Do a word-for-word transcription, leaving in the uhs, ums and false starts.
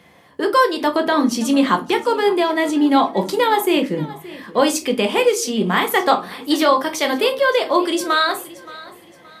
ウコンにとことんしじみはっぴゃっこぶんでおなじみの沖縄製粉。美味しくてヘルシー前里。以上各社の提供でお送りします。